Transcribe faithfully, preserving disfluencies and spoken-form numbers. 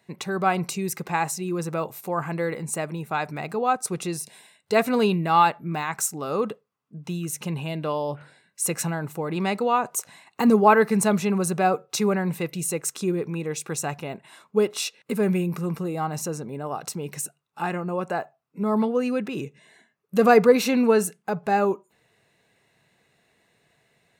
Turbine two's capacity was about four hundred seventy-five megawatts, which is definitely not max load. These can handle six hundred forty megawatts. And the water consumption was about two hundred fifty-six cubic meters per second, which, if I'm being completely honest, doesn't mean a lot to me because I don't know what that normally would be. The vibration was about